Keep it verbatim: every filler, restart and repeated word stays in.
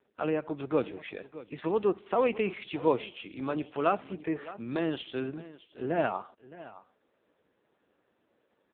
Ale Jakub zgodził się. I z powodu całej tej chciwości i manipulacji tych mężczyzn, Lea